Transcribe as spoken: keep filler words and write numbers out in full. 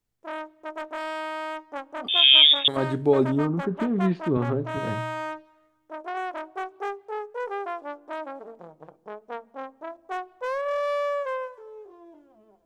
Chamar de bolinha eu nunca tinha visto antes, velho.